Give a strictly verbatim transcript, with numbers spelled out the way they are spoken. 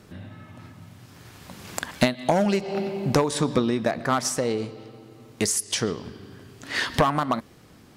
And only those who believe that God say is true.